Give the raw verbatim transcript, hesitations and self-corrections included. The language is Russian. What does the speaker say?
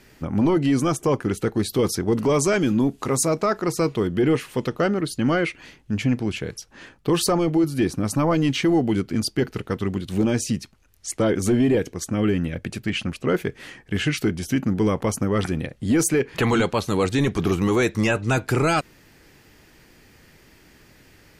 Многие из нас сталкивались с такой ситуацией. Вот глазами, ну, красота красотой. Берешь фотокамеру, снимаешь, ничего не получается. То же самое будет здесь. На основании чего будет инспектор, который будет выносить, заверять постановление о пятитысячном штрафе, решит, что это действительно было опасное вождение. Если... Тем более опасное вождение подразумевает неоднократно